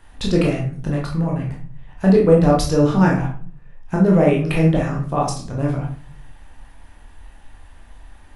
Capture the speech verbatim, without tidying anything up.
It again the next morning, and it went up still higher, and the rain came down faster than ever.